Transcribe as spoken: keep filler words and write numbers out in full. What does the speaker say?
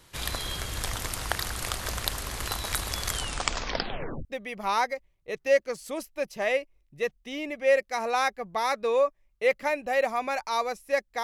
विभाग एतेक सुस्त छै जे तीन बेर कहलाक बादो एखन धरि हमर आवश्यक